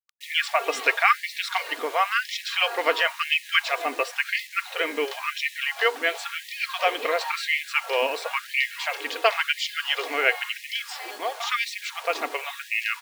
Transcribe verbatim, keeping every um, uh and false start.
Jest fantastyka, jest to skomplikowane. Przed chwilą prowadziłem panel płycia fantastyki, na którym był Andrzej Filipiuk, więc to dla mnie trochę stresujące, bo osoba, której książki czytam, nagle przychodzi i rozmawia jakby nigdy nic. No, trzeba się przygotować na pewno te dni.